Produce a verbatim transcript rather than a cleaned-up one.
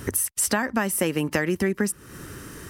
Start by saving thirty-three percent.